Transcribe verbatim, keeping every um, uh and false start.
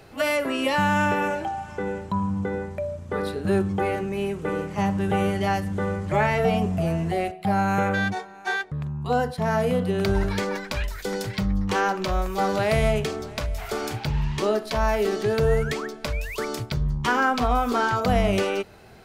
Where we are, but you look with me, we happy with us, driving in the car. Watch how you do, I'm on my way. Watch how you do, I'm on my way.